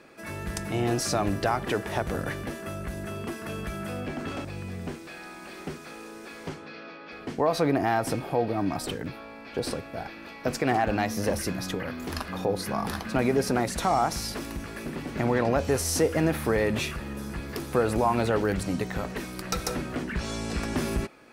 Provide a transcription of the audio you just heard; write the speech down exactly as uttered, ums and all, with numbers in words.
And some Doctor Pepper. We're also gonna add some whole ground mustard, just like that. That's gonna add a nice zestiness to our coleslaw. So now give this a nice toss, and we're gonna let this sit in the fridge for as long as our ribs need to cook.